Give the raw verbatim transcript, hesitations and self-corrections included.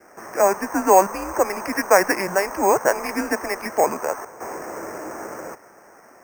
Uh, this is all being communicated by the airline to us, and we will definitely follow that.